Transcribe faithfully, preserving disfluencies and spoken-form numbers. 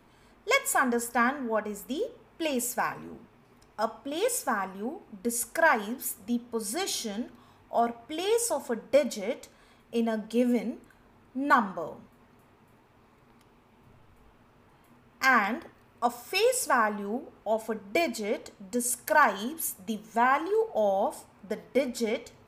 Let's understand what is the place value. A place value describes the position or place of a digit in a given number. And a face value of a digit describes the value of the digit